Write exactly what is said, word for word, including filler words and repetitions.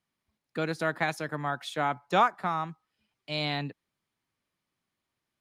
go to Sarcastic Remarks Shop dot com and